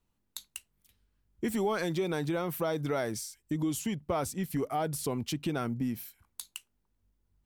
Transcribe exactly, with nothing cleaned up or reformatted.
If you wan enjoy Nigerian fried rice, e go sweet pass if you add some chicken and beef.